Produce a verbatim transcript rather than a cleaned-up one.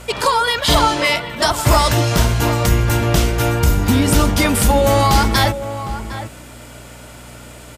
They call him Hermit the Frog. He's looking for a